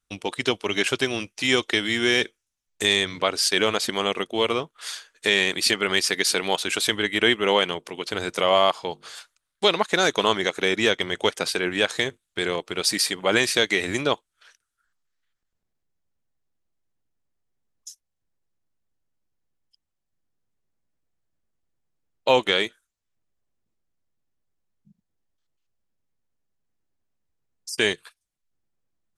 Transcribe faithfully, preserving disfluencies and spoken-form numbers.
un poquito porque yo tengo un tío que vive en Barcelona, si mal no recuerdo, eh, y siempre me dice que es hermoso. Y yo siempre quiero ir, pero bueno, por cuestiones de trabajo. Bueno, más que nada económicas, creería que me cuesta hacer el viaje, pero, pero sí, sí, Valencia, que es lindo. Ok, sí,